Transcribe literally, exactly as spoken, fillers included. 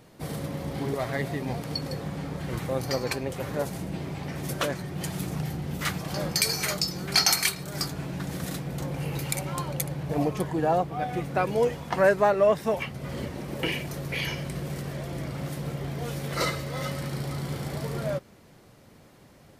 muy bajísimo. Entonces lo que tienen que hacer es ten mucho cuidado porque aquí está muy resbaloso.